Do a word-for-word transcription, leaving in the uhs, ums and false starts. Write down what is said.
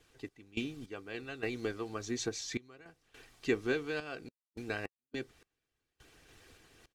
και τιμή για μένα να είμαι εδώ μαζί σας σήμερα και βέβαια να είμαι